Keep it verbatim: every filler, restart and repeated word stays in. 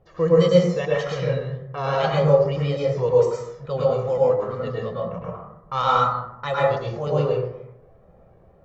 For this section, uh, I know previous books going forward from this book, uh, I will be following